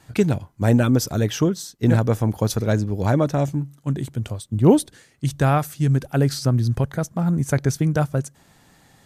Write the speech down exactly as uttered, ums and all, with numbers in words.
Genau. Mein Name ist Alex Schulz, Inhaber ja. vom Kreuzfahrtreisebüro Heimathafen. Und ich bin Thorsten Joost. Ich darf hier mit Alex zusammen diesen Podcast machen. Ich sage deswegen darf, weil es